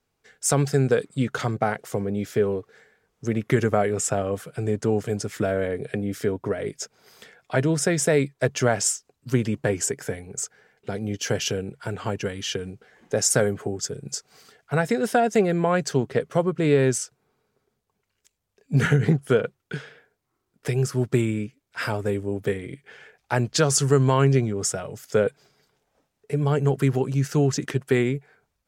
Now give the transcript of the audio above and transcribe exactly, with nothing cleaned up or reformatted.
something that you come back from and you feel really good about yourself and the endorphins are flowing and you feel great. I'd also say address really basic things like nutrition and hydration. They're so important. And I think the third thing in my toolkit probably is knowing that things will be how they will be, and just reminding yourself that it might not be what you thought it could be,